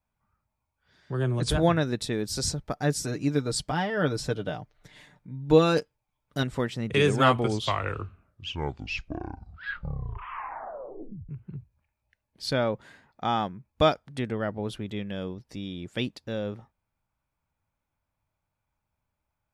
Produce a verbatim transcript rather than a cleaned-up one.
We're gonna look. It's one of the two. It's the, it's the, either the Spire or the Citadel. But unfortunately, it is not the Spire. It's not the Spire. So, um, but due to Rebels, we do know the fate of